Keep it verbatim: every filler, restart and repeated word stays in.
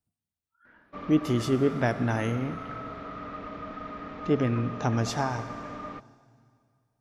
วิถีชีวิตแบบไหนที่เป็นธรรมชาติ